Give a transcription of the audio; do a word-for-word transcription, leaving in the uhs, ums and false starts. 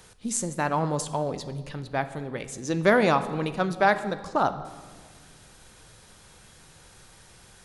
He says that almost always when he comes back from the races, and very often when he comes back from the club.